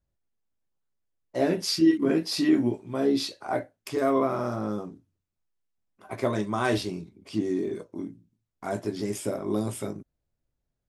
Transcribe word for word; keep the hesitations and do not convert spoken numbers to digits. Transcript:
É antigo, é antigo, mas aquela aquela imagem que o- a inteligência lança